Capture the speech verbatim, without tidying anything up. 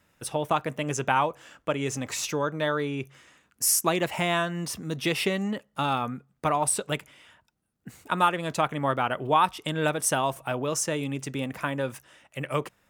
this whole fucking thing is about, but he is an extraordinary sleight of hand magician. Um, but also, like, I'm not even going to talk anymore about it. Watch In and of Itself. I will say you need to be in kind of an okay